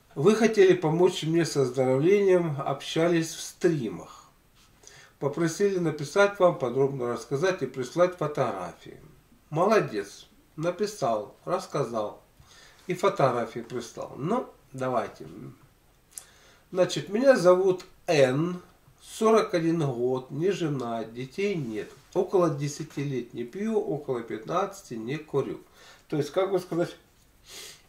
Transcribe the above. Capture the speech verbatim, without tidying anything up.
Вы хотели помочь мне с оздоровлением, общались в стримах. Попросили написать вам, подробно рассказать и прислать фотографии. Молодец. Написал, рассказал и фотографии прислал. Ну, давайте. Значит, меня зовут Н, сорок один год, не жена, детей нет. Около десяти лет не пью, около пятнадцати не курю. То есть, как бы сказать,